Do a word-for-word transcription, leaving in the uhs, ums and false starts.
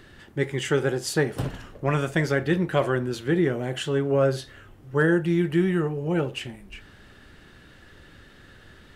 making sure that it's safe. One of the things I didn't cover in this video actually was, where do you do your oil change?